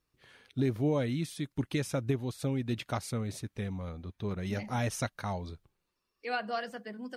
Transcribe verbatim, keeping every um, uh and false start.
levou a isso e por que essa devoção e dedicação a esse tema, doutora, e a, é. a essa causa? Eu adoro essa pergunta